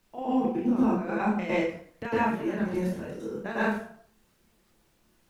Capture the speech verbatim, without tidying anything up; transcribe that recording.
år mindre gør, at der er flere, der bliver stresset. Der er